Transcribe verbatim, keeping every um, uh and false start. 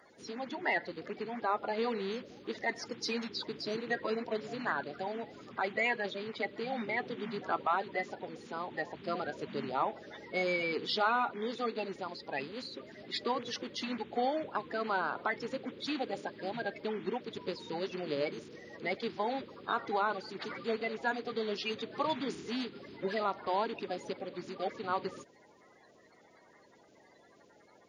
em cima de um método, porque não dá para reunir e ficar discutindo, discutindo e depois não produzir nada. Então, a ideia da gente é ter um método de trabalho dessa comissão, dessa Câmara Setorial. É, já nos organizamos para isso. Estou discutindo com a Câmara, a parte executiva dessa Câmara, que tem um grupo de pessoas, de mulheres, né, que vão atuar no sentido de organizar a metodologia de produzir o relatório que vai ser produzido ao final desse